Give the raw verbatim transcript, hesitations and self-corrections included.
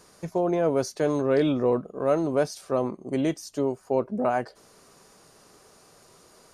California Western Railroad run west from Willits to Fort Bragg.